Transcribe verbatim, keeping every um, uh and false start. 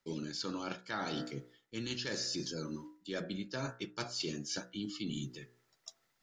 Sono arcaiche e necessitano di abilità e pazienza infinite.